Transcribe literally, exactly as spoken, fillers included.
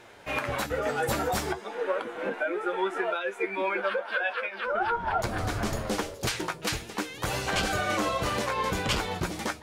That was the most embarrassing moment of my life.